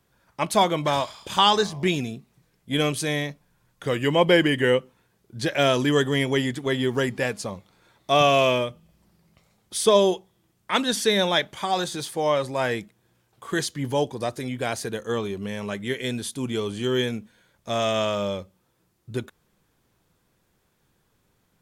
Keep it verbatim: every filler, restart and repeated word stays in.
I'm talking about polished beanie. You know what I'm saying? Cause you're my baby girl. Uh, Leroy Green, where you where you rate that song? Uh, so I'm just saying, like, polished as far as like crispy vocals. I think you guys said it earlier, man. Like, you're in the studios, you're in uh, the